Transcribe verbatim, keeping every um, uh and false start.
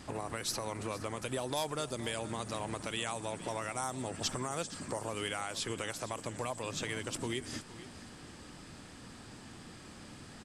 la resta doncs, de, de material d'obra, també el, el material del clavegueram, les canonades, però reduirà, ha sigut aquesta part temporal, però de seguida que es pugui